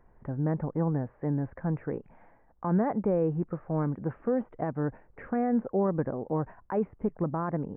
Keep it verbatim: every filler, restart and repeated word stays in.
of mental illness in this country. On that day, he performed the first ever transorbital or ice pick lobotomy